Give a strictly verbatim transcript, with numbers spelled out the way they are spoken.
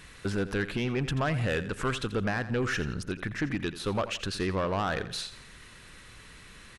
was that there came into my head the first of the mad notions that contributed so much to save our lives.